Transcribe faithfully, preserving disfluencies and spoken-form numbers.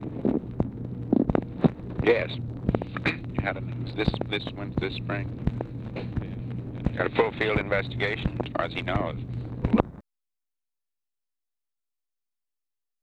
Yes. Adams, this this went this spring. Got a full field investigation as far as he knows.